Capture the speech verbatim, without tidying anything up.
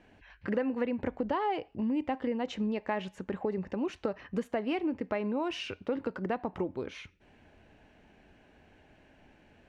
Когда мы говорим про куда, мы так или иначе, мне кажется, приходим к тому, что достоверно ты поймешь только когда попробуешь.